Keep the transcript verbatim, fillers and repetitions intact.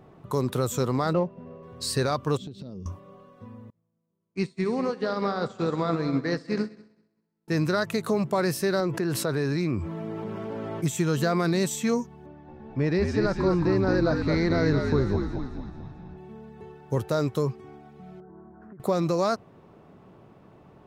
contra su hermano será procesado. Y si uno llama a su hermano imbécil, tendrá que comparecer ante el Sanedrín. Y si lo llama necio, merece la condena de la hiena del fuego. Por tanto, cuando va